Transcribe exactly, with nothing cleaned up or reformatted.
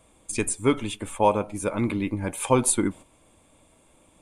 ist jetzt wirklich gefordert, diese Angelegenheit voll zu üben.